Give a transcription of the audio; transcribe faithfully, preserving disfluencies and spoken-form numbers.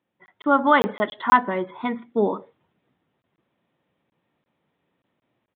To avoid such typos henceforth.